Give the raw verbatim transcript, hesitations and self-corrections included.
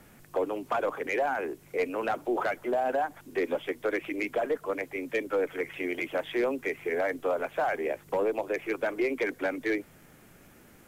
con un paro general, en una puja clara de los sectores sindicales con este intento de flexibilización que se da en todas las áreas. Podemos decir también que el planteo